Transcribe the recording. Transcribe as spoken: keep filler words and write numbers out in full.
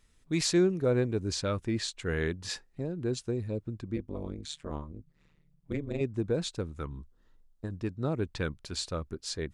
We soon got into the southeast trades, and as they happened to be blowing strong, we made the best of them, and did not attempt to stop at Saint